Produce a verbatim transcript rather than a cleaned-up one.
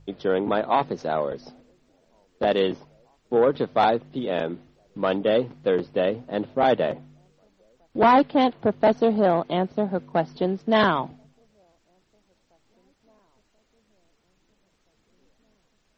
during my office hours. That is, four to five p m, Monday, Thursday, and Friday. Why can't Professor Hill answer her questions now?